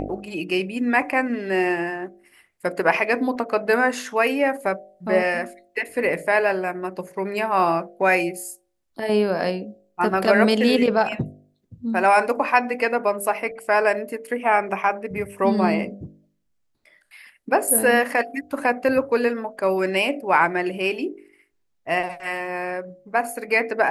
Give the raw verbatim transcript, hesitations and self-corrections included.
وجايبين مكن آه، فبتبقى حاجات متقدمة شوية، اه. فبتفرق فعلا لما تفرميها كويس. ايوه ايوه. طب انا جربت كمليلي بقى. الاتنين. مم. فلو عندكم حد كده بنصحك فعلا انت تروحي عند حد بيفرمها يعني. مم. بس آه، طيب. خليته خدت له كل المكونات وعملها لي. آه بس رجعت بقى